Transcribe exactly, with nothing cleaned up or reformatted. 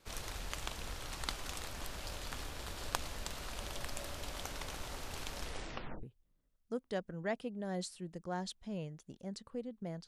Looked up and recognized through the glass panes the antiquated mantel